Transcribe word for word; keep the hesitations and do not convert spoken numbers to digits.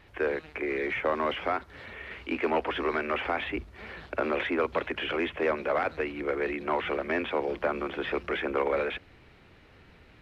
que això no es fa i que molt possiblement no es faci. En el si del Partit Socialista hi ha un debat, hi va haver-hi nous elements al voltant doncs, de si el president del govern ha de ser